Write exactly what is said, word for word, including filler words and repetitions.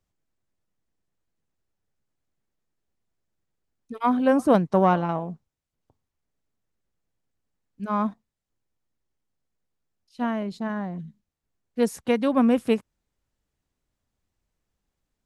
เนาะเรื่องส่วนตัวเราเนาะใช่ใช่คือสเกจ u ู e มันไม่ฟิก